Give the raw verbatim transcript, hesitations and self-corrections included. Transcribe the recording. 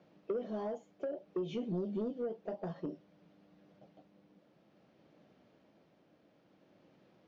Éraste et Julie vivent à Paris.